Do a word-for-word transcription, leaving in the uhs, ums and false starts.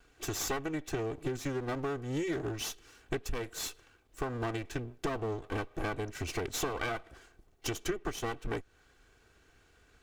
to seventy-two. It gives you the number of years it takes for money to double at that interest rate. So at just two percent to make